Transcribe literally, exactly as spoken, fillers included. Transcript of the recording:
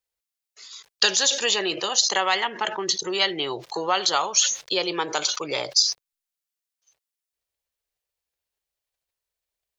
Tots dos progenitors treballen per construir el niu, covar els ous i alimentar els pollets.